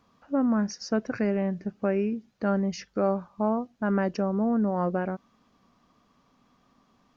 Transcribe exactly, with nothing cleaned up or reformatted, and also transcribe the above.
و موسسات غیرانتفاعی، دانشگاهها و مجامع و نوآوران